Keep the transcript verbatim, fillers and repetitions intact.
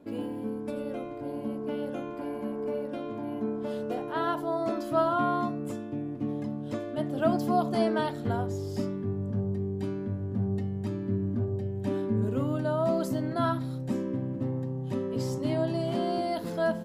De avond valt met rood vocht in mijn glas. Roerloos de nacht is sneeuw liggen